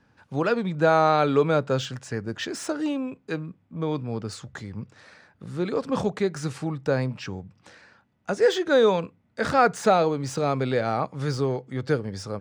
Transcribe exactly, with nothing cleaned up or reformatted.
ואולי במידה לא מעטה של צדק, ששרים הם מאוד מאוד עסוקים, ולהיות מחוקק זה פול טיים ג'וב. אז יש היגיון, אחד שר במשרה מלאה, וזו יותר ממשרה